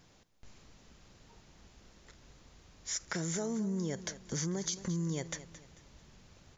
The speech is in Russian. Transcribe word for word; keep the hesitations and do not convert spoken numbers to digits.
Сказал нет, значит нет.